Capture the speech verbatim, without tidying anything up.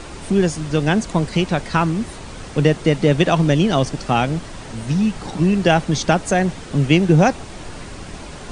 Gefühl, das ist so ein ganz konkreter Kampf und der, der, der wird auch in Berlin ausgetragen. Wie grün darf eine Stadt sein und wem gehört